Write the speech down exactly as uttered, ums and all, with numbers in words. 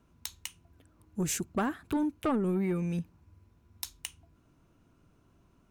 Òṣùpá tó ń tàn lórí omi.